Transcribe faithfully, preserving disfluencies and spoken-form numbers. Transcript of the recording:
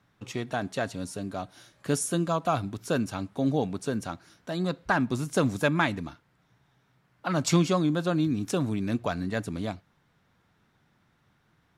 缺蛋，价钱会升高。可是升高到很不正常，供货很不正常。但因为蛋不是政府在卖的嘛，啊，那穷凶有没有说你你政府你能管人家怎么样？